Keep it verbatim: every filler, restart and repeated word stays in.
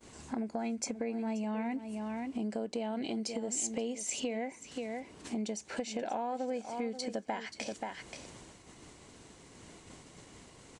I'm going to bring my yarn and go down into the space here and just push it all the way through to the back.